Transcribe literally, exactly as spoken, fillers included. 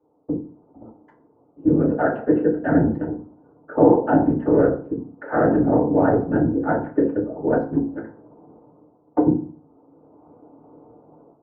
He was Archbishop Errington, co-adjutor to Cardinal Wiseman, the Archbishop of Westminster.